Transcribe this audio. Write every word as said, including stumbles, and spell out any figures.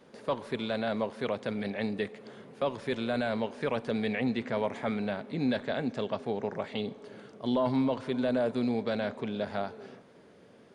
فاغفر لنا مغفرة من عندك فاغفر لنا مغفرة من عندك وارحمنا إنك أنت الغفور الرحيم. اللهم اغفر لنا ذنوبنا كلها